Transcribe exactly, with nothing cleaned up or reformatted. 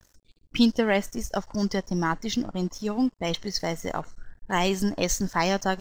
Pinterest ist aufgrund der thematischen Orientierung beispielsweise auf Reisen, Essen, Feiertage